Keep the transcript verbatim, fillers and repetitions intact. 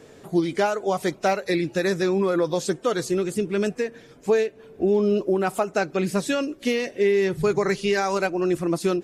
perjudicar o afectar el interés de uno de los dos sectores, sino que simplemente fue un, una falta de actualización que eh, fue corregida ahora con una información